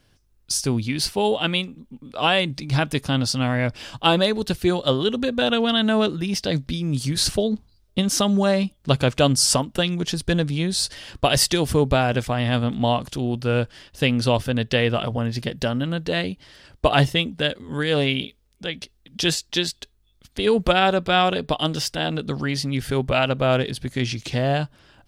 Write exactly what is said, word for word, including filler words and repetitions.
still useful. I mean, I have the kind of scenario, I'm able to feel a little bit better when I know at least I've been useful in some way, like I've done something which has been of use, but I still feel bad if I haven't marked all the things off in a day that I wanted to get done in a day. But I think that really, like, just just feel bad about it, but understand that the reason you feel bad about it is because you care,